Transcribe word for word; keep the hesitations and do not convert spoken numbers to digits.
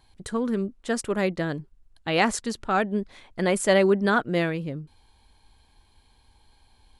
I told him just what I'd done. I asked his pardon, and I said I would not marry him.